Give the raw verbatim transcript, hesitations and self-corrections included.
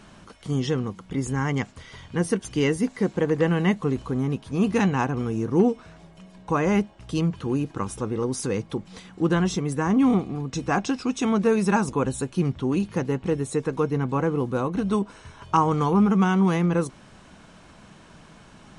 književnog priznanja. Na srpski jezik prevedeno je nekoliko njenih knjiga, naravno i Ru, koja je Kim Thuy proslavila u svetu. U današnjem izdanju čitača čućemo deo iz razgovora sa Kim Thuy kada je pre desetak godina boravila u Beogradu, a o novom romanu Em razgovara